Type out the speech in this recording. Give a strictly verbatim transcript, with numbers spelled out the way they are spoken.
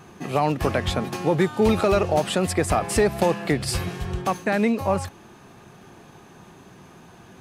Round protection, वो भी cool colour options के साथ, सेफ फॉर किड्स। अब टैनिंग और